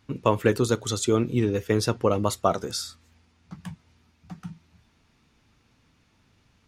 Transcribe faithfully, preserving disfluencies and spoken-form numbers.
panfletos de acusación y de defensa por ambas partes.